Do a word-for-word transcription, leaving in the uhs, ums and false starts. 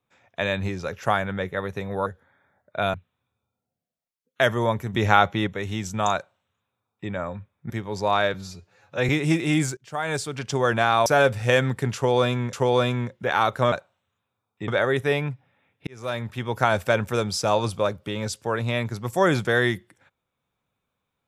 and then he's like trying to make everything work. Uh, everyone can be happy, but he's not, you know, people's lives. Like he, he he's trying to switch it to where now, instead of him controlling controlling the outcome of everything, he's letting people kind of fend for themselves, but like being a supporting hand. Because before he was very